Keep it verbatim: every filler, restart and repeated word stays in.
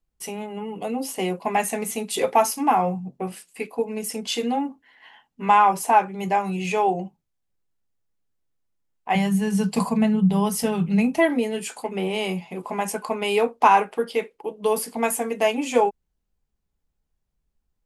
Assim, não eu não sei, eu começo a me sentir eu passo mal, eu fico me sentindo mal, sabe, me dá um enjoo. Aí, às vezes, eu tô comendo doce, eu nem termino de comer, eu começo a comer e eu paro, porque o doce começa a me dar enjoo.